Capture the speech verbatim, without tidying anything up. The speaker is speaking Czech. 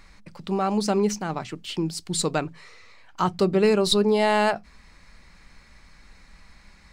jako tu mámu zaměstnáváš určitým způsobem. A to byly rozhodně